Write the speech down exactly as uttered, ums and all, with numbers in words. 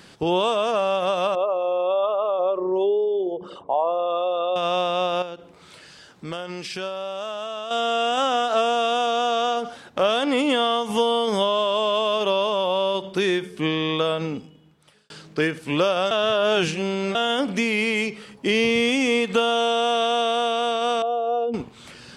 والروعات. من شاء أن يظهر طفلا طفلا أجنادي إيدان